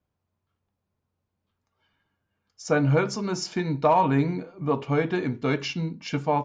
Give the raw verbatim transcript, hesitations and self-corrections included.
Sein hölzernes Finn Darling wird heute im deutschen Schiffahrtsmuseum